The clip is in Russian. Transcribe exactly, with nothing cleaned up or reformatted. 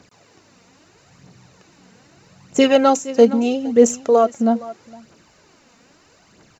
девяносто дней бесплатно.